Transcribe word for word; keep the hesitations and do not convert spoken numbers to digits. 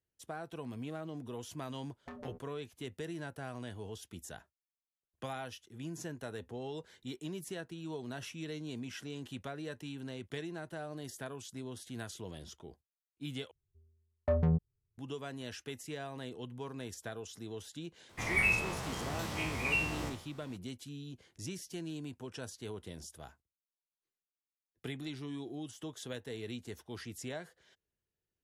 s pátrom Milanom Grossmanom o projekte perinatálneho hospica. Plášť Vincenta de Paul je iniciatívou na šírenie myšlienky paliatívnej perinatálnej starostlivosti na Slovensku. Ide o budovania špeciálnej odbornej starostlivosti v súvislosti s vážnymi rodinnými chybami detí zistenými počas tehotenstva. Približujú úctu k svätej Rite v Košiciach